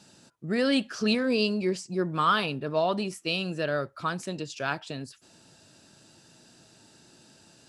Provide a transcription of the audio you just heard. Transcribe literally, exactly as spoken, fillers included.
really clearing your, your mind of all these things that are constant distractions.